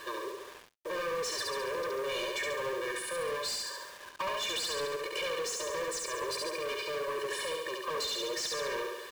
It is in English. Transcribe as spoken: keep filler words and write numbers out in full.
Um, one of Missus Wayland and May traveling their firms. Archer said that Candace Levenska was looking at him with a faintly questioning smile.